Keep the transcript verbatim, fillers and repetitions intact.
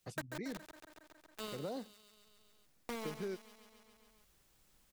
a morir, ¿verdad? Entonces,